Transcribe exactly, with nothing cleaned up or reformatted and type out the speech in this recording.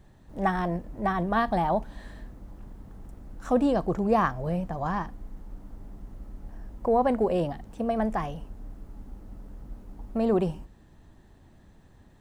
นานนานมากแล้วเขาดีกับกูทุกอย่างเว้ยแต่ว่ากูว่าเป็นกูเองอะที่ไม่มั่นใจไม่รู้ดิ